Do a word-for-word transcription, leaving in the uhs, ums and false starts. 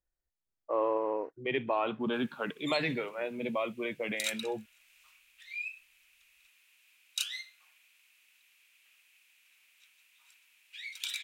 uh, मेरे बाल पूरे खड़े, इमेजिन करो मैं मेरे बाल पूरे खड़े हैं, नो